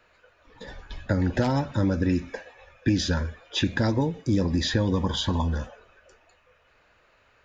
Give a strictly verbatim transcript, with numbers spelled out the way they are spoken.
Cantà a Madrid, Pisa, Chicago i el Liceu de Barcelona.